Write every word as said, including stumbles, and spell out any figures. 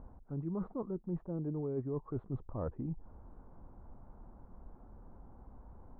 and you must not let me stand in the way of your Christmas party.